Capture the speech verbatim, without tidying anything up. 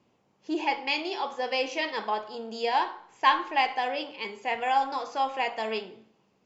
He had many observations about India, some flattering and several not so flattering.